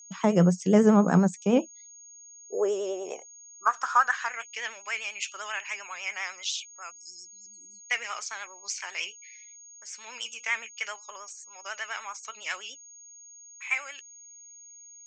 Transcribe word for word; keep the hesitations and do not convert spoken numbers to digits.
حاجة بس لازم أبقى ماسكاه وبافتح أقعد أحرّك كده الموبايل، يعني مش بادوّر على حاجة معيّنة، مش ب منتبهة أصلًا أنا بابُص على إيه، بس المهم إيدي تعمل كده وخلاص. الموضوع ده بقى معصّبني أوي. باحاول